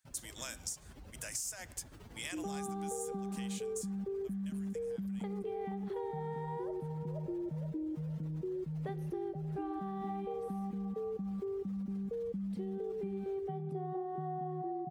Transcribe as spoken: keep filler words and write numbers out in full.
Sweet Lens. We dissect, we analyze the business implications of everything happening. And get help. That's the price to be better.